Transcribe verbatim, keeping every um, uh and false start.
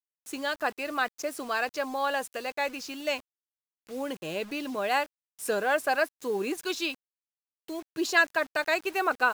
मिक्सिंगाखातीर मातशें सुमाराचें मोल आसतलें काय दिशिल्लें, पूण हें बिल म्हळ्यार सरळसरळ चोरीच कशी! तूं पिश्यांत काडटा काय कितें म्हाका?